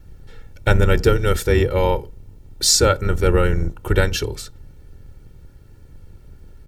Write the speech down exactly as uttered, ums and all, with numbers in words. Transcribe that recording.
And then I don't know if they are certain of their own credentials.